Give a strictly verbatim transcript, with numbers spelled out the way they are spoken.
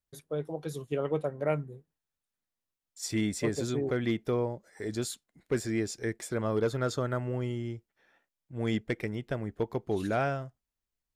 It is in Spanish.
puede como que surgir algo tan grande. Sí, sí, eso Porque es un sí, pueblito. Ellos, pues sí, es, Extremadura es una zona muy, muy pequeñita, muy poco poblada.